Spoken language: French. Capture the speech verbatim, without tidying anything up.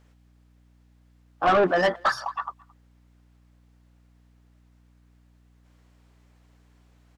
Ah oui, bah là,